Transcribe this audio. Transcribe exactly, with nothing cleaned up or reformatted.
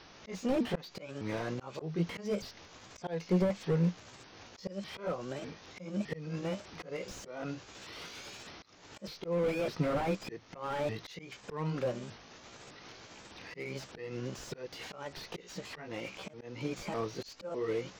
It's an interesting uh, novel because it's totally different to the film in, in, in it, but it's um, the story is narrated by Chief Bromden. He's been certified schizophrenic, and then he tells the story